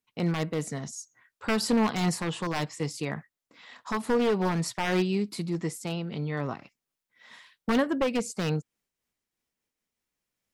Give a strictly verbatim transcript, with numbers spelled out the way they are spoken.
in my business, personal and social life this year. Hopefully it will inspire you to do the same in your life. One of the biggest things